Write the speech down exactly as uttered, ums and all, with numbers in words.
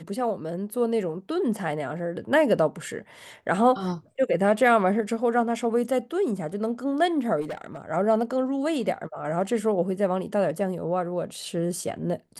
不像我们做那种炖菜那样式儿的，那个倒不是。然后啊，就给它这样完事儿之后，让它稍微再炖一下，就能更嫩稠一点儿嘛，然后让它更入味一点儿嘛。然后这时候我会再往里倒点酱油啊，如果吃咸的。